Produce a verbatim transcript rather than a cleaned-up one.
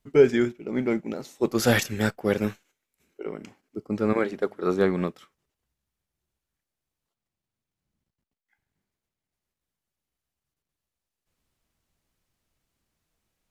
Vacío, espérame, miro algunas fotos a ver si me acuerdo. Pero bueno, voy contando a ver si te acuerdas de algún otro.